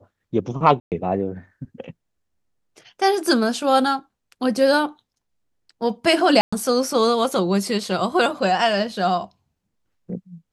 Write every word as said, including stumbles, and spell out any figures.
也不怕鬼吧，就是。但是怎么说呢？我觉得我背后凉飕飕的，我走过去的时候，或者回来的时候，